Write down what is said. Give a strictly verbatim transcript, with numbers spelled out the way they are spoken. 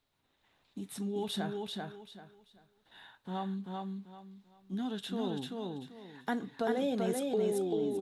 Need some water. Need some water. Um, um, not at all. Not at all. And Berlin, and Berlin is all, is